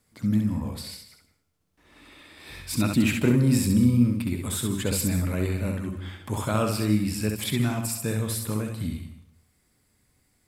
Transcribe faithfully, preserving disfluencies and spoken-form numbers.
k minulost. Snad již první zmínky o současném Rajhradu pocházejí ze třináctého století.